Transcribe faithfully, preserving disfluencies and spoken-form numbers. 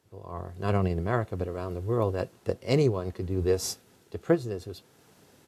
people are, not only in America, but around the world, that, that anyone could do this to prisoners who's